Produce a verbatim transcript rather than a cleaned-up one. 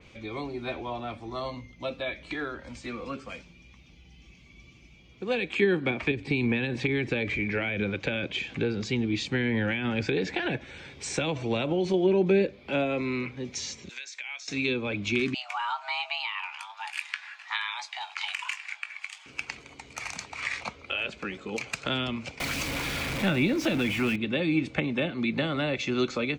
I'm gonna leave that well enough alone, let that cure, and see what it looks like. We let it cure for about fifteen minutes here. It's actually dry to the touch. It doesn't seem to be smearing around. Like I said, it's kind of self-levels a little bit. Um, it's the viscosity of like J B Weld maybe, I don't know, but uh, let's put tape on. Uh, that's pretty cool. Um, now the inside looks really good. That you just paint that and be done. That actually looks like it